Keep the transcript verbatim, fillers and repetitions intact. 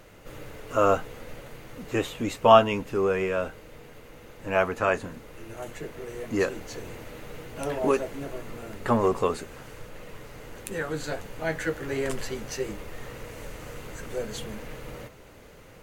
Uh, just responding to a uh, an advertisement. I triple E M C T. Yeah. Otherwise, what, I've never known. Come a little closer. Yeah, it was uh, I triple E M C T advertisement.